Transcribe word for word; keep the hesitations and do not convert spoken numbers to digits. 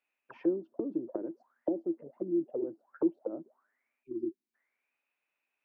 The show's closing credits also continued to list Costa as a